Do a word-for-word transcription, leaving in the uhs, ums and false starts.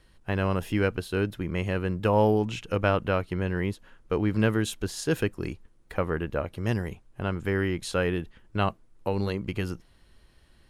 I know on a few episodes we may have indulged about documentaries, but we've never specifically covered a documentary. And I'm very excited, not only because